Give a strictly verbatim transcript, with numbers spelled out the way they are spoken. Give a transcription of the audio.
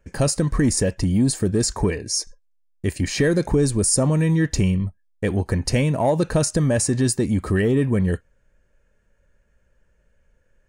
a custom preset to use for this quiz. If you share the quiz with someone in your team, it will contain all the custom messages that you created when your